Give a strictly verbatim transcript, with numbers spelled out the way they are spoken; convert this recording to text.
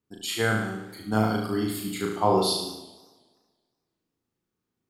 The chairman could not agree future policy.